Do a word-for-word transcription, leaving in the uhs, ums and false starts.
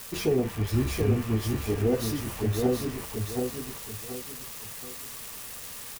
Position, position, position, consensus, consensus, consensus, consensus.